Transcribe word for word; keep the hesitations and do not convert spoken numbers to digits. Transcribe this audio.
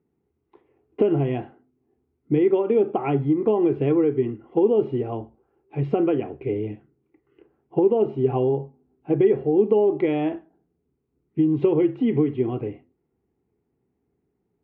真係啊！美國呢個大染缸嘅社會裏邊，好多時候係身不由己嘅，好多時候係俾好多嘅元素去支配住我哋。